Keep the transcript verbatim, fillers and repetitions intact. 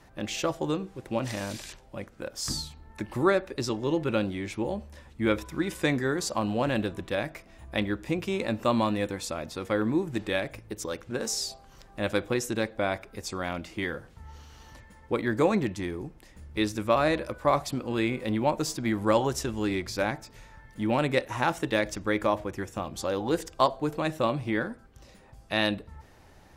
and shuffle them with one hand like this. The grip is a little bit unusual. You have three fingers on one end of the deck and your pinky and thumb on the other side. So if I remove the deck, it's like this, and if I place the deck back, it's around here. What you're going to do is divide approximately, and you want this to be relatively exact, you want to get half the deck to break off with your thumb. So I lift up with my thumb here, and